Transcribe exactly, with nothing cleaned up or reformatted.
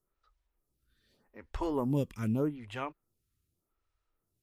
and pull them up. I know you jump.